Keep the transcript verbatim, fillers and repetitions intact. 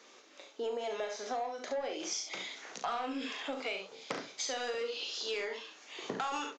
You made a mess with all the toys. Um, okay, so here, um,